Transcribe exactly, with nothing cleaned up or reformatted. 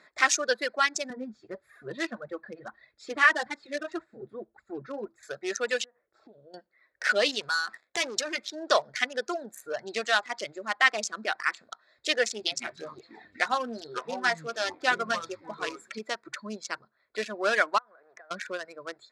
他说的最关键的那几个词是什么就可以了，其他的他其实都是辅助辅助词，比如说就是请，可以吗？但你就是听懂他那个动词，你就知道他整句话大概想表达什么，这个是一点小建议。然后你另外说的第二个问题，不好意思，可以再补充一下吗？就是我有点忘了你刚刚说的那个问题。